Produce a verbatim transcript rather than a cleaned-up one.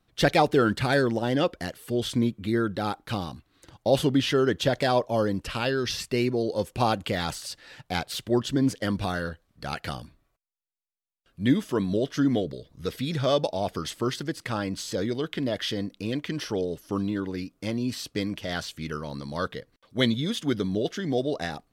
Check out their entire lineup at full sneak gear dot com. Also be sure to check out our entire stable of podcasts at sportsmans empire dot com. New from Moultrie Mobile, the Feed Hub offers first-of-its-kind cellular connection and control for nearly any spin cast feeder on the market. When used with the Moultrie Mobile app,